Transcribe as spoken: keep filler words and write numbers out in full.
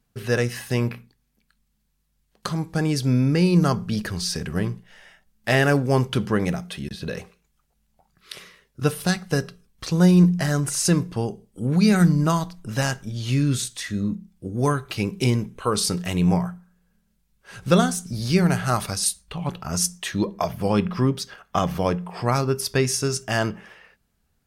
that I think companies may not be considering, and I want to bring it up to you today. The fact that plain and simple, we are not that used to working in person anymore. The last year and a half has taught us to avoid groups, avoid crowded spaces, and